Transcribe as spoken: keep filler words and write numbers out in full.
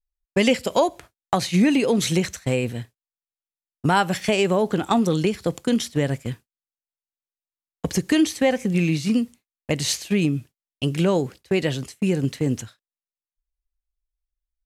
We lichten op als jullie ons licht geven. Maar we geven ook een ander licht op kunstwerken. Op de kunstwerken die jullie zien bij de stream in Glow tweeduizend vierentwintig.